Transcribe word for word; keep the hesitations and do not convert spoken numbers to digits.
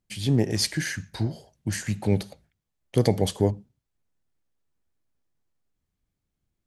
Je me dis, mais est-ce que je suis pour ou je suis contre? Toi, t'en penses quoi?